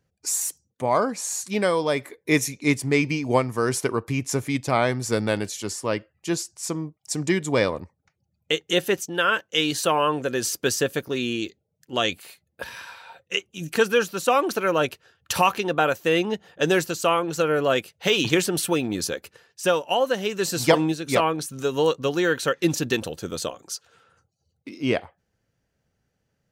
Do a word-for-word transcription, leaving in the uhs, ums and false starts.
sparse, you know, like it's it's maybe one verse that repeats a few times, and then it's just like just some some dudes wailing. If it's not a song that is specifically like, because there's the songs that are like talking about a thing, and there's the songs that are like, hey, here's some swing music. So all the hey, this is swing yep, music yep. songs, the, the the lyrics are incidental to the songs. Yeah.